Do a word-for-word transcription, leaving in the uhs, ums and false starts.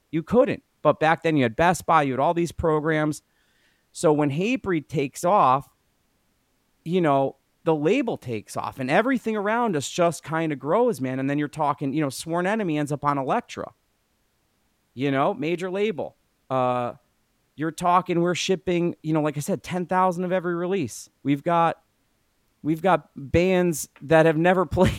You couldn't. But back then you had Best Buy, you had all these programs. So when Hatebreed takes off, you know, the label takes off and everything around us just kind of grows, man. And then you're talking, you know, Sworn Enemy ends up on Elektra, you know, major label. Uh, you're talking, we're shipping, you know, like I said, ten thousand of every release. We've got, we've got bands that have never played